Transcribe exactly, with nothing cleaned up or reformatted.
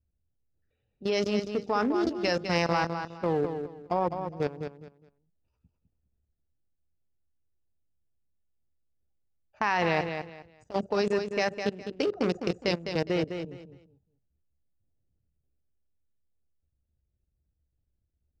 E a gente ficou amigas, né, lá no show, óbvio. Cara, são coisas que assim, tem como esquecer um dia desse?